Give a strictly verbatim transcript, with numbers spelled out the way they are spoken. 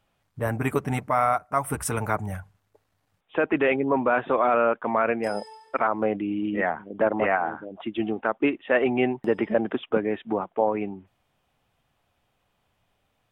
Dan berikut ini Pak Taufik selengkapnya. Saya tidak ingin membahas soal kemarin yang ramai di ya, Dharma ya. dan Si Junjung, tapi saya ingin jadikan itu sebagai sebuah poin.